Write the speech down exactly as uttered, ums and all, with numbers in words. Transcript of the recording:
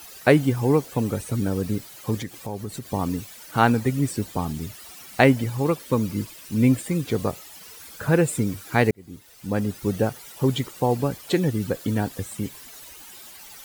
ꯑꯩꯒꯤ ꯍꯧꯔꯛꯐꯝꯒ ꯁꯝꯅꯕꯗꯤ ꯍꯧꯖꯤꯛ ꯐꯥꯎꯕꯁꯨ ꯄꯥꯝꯃꯤ, ꯍꯥꯟꯅꯗꯒꯤꯁꯨ ꯄꯥꯝꯂꯤ꯫ ꯑꯩꯒꯤ ꯍꯧꯔꯛꯐꯝꯒꯤ ꯅꯤꯡꯁꯤꯡꯖꯕ ꯈꯔꯁꯤꯡ ꯍꯥꯏꯔꯒꯗꯤ ꯃꯅꯤꯄꯨꯔꯗ ꯍꯧꯖꯤꯛ ꯐꯥꯎꯕ ꯆꯠꯅꯔꯤꯕ ꯏꯅꯥꯠ ꯑꯁꯤ